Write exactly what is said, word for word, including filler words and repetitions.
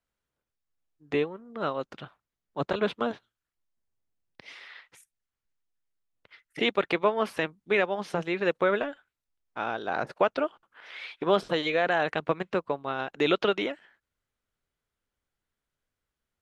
De una a otra. O tal vez más. Sí, porque vamos en, mira, vamos a salir de Puebla a las cuatro y vamos a llegar al campamento como a- del otro día.